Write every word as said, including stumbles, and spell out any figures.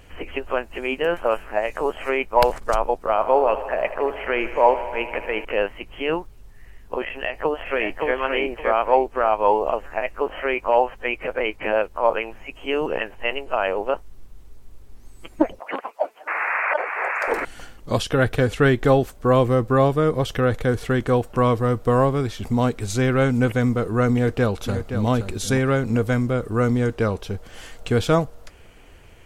sixteen twenty meters, Oscar Echo three Golf Bravo Bravo, Oscar Echo three Golf Make Cafe C Q, Ocean Echo three Germany Bravo Bravo, Oscar Echo three Golf Baker Baker, calling C Q and standing by, over. Oscar Echo three Golf Bravo Bravo, Oscar Echo three Golf Bravo Bravo, this is Mike zero November Romeo Delta, Delta. Mike zero November Romeo Delta, Q S L.